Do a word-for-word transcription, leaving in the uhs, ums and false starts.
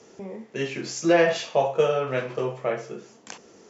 they should slash hawker rental prices